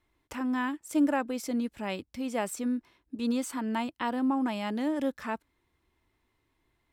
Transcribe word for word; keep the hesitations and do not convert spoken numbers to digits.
बिथाङा सेंग्रा बैसोनिफ्राय थैजासिम बिनि साननाय आरो मावनायानो रोखा।